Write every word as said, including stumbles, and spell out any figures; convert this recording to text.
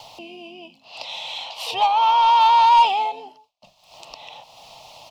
flying